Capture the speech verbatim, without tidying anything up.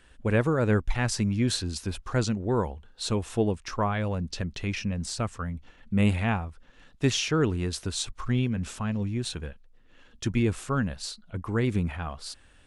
Whatever other passing uses this present world, so full of trial and temptation and suffering, may have, this surely is the supreme and final use of it, to be a furnace, a graving house,